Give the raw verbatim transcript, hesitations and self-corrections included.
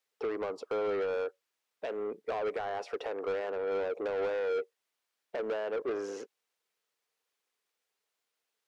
three months earlier, and oh, the guy asked for ten grand, and we were like, no way. And then it was